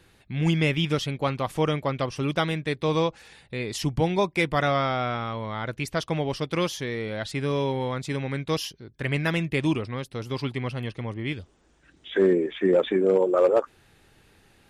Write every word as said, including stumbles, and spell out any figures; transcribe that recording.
muy medidos en cuanto a aforo, en cuanto a absolutamente todo. Eh, supongo que para artistas como vosotros eh, ha sido, han sido momentos tremendamente duros, ¿no? Estos dos últimos años que hemos vivido. Sí, sí, ha sido, la verdad,